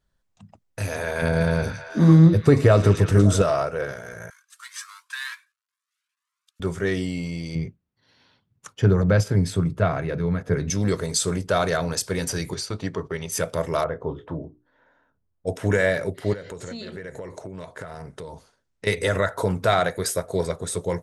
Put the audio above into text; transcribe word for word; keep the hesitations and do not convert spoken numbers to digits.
Eh, e Mm. poi che altro potrei usare? Dovrei... Cioè dovrebbe essere in solitaria, devo mettere Giulio che in solitaria ha un'esperienza di questo tipo e poi inizia a parlare col tu. Oppure, oppure potrebbe Sì. avere qualcuno accanto e, e raccontare questa cosa a questo qualcuno